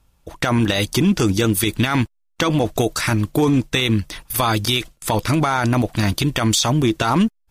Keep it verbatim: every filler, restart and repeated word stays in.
một trăm lẻ chín thường dân Việt Nam trong một cuộc hành quân tìm và diệt vào tháng ba năm một nghìn chín trăm sáu mươi tám